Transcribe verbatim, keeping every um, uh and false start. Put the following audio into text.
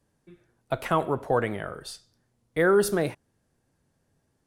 Account reporting errors. Errors may